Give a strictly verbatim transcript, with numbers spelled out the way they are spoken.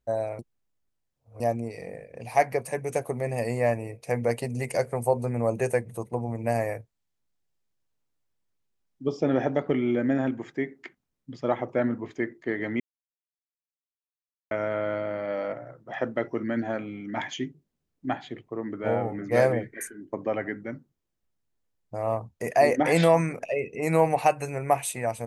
يعني الحاجة بتحب تاكل منها ايه؟ يعني بتحب اكيد ليك اكل مفضل من والدتك بتطلبه منها يعني. بص انا بحب اكل منها البفتيك. بصراحه بتعمل بفتيك جميل. أه بحب اكل منها المحشي. محشي الكرنب ده اوه بالنسبه لي جامد. الاكله المفضله جدا. اه ايه اي- ايه نوع والمحشي. ايه إيه نوع محدد من المحشي عشان